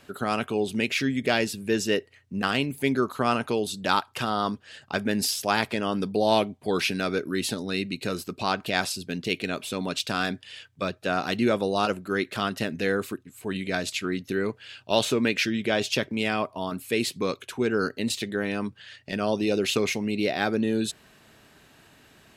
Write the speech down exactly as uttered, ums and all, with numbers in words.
Chronicles, make sure you guys visit nine finger chronicles dot com. I've been slacking on the blog portion of it recently because the podcast has been taking up so much time, but uh, I do have a lot of great content there for, for you guys to read through. Also, make sure you guys check me out on Facebook, Twitter, Instagram, and all the other social media avenues.